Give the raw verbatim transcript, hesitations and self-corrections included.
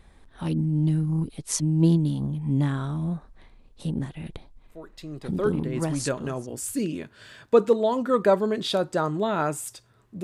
I knew its meaning now, he muttered. fourteen to thirty days we don't know, we'll see. But the longer government shutdown lasts,